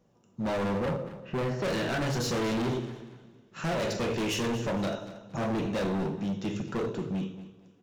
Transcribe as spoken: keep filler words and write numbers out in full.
Moreover, he has set an unnecessarily high expectation from the public that would be difficult to meet.